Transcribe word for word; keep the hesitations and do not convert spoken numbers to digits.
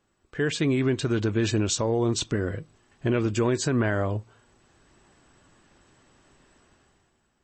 piercing even to the division of soul and spirit, and of the joints and marrow,